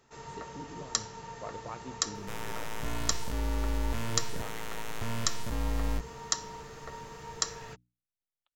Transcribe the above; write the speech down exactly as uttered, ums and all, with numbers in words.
Ser tudo lá, né? Quase, quase tudo, na verdade.